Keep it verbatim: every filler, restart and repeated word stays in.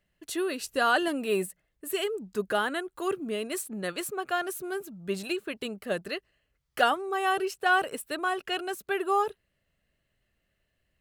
چھ اشتعال انگیز ز أمۍ دکانن کوٚر میٲنس نٔوس مکانس منٛز بجلی فٹنگ خٲطرٕ کم معیارٕچ تار استعمال کرنس پیٹھ غور۔